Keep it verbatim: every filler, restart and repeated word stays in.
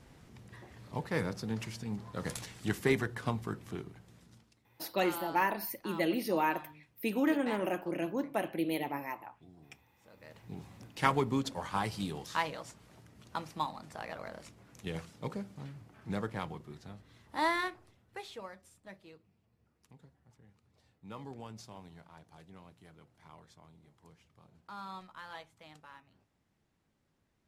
Okay, that's an interesting... Okay. Your favorite comfort food? Els colls de Bars i de l'Izoard figuren en el recorregut per primera vegada. Cowboy boots or high heels? High heels. I'm small one, so I gotta wear this. Yeah, okay. Never cowboy boots, huh? Uh, but shorts. They're cute. Okay, I figure. Number one song in your iPod. You know, like you have the power song, you can push the button. Um, I like Stand By Me.